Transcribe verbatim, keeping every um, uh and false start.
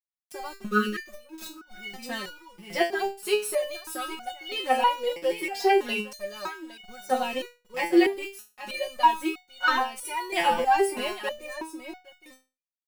जब हम सिख सैनिक संग नकली लड़ाई में प्रशिक्षण लैत छलाह, घुड़सवारी, एथलेटिक्स, तीरंदाजी आ सैन्य अभ्यास में